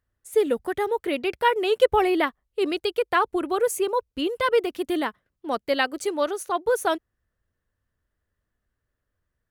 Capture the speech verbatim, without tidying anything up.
ସେ ଲୋକଟା ମୋ' କ୍ରେଡିଟ୍ କାର୍ଡ଼୍ ନେଇକି ପଳେଇଲା । ଏମିତିକି ତା' ପୂର୍ବରୁ ସିଏ ମୋ' ପିନ୍‌ଟା ବି ଦେଖିଥିଲା । ମତେ ଲାଗୁଛି ମୋର ସବୁ ସନ୍...